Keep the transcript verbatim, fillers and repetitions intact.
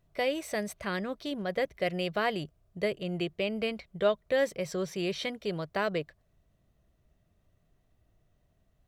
कई संस्थानों की मदद करने वाली, द इंडिपेंडेंट डॉक्टर्स एसोसिएशन के मुताबिक,